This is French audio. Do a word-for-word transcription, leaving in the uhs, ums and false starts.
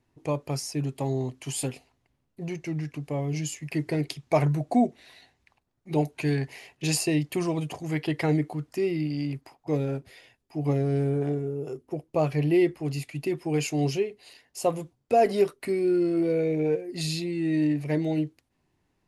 Pas passer le temps tout seul. Du tout, du tout pas. Je suis quelqu'un qui parle beaucoup. Donc, euh, j'essaye toujours de trouver quelqu'un à m'écouter et pour, euh, pour, euh, pour parler, pour discuter, pour échanger. Ça veut pas dire que euh, j'ai vraiment eu